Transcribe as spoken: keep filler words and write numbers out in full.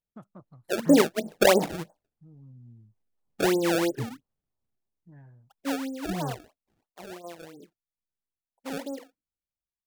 うん。ねえ。うん、まあ、あの、これで